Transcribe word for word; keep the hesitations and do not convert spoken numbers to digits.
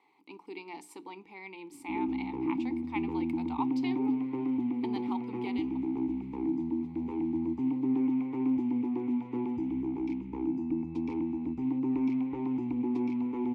including a sibling pair named Sam and Patrick, kind of like adopt him and then help him get in.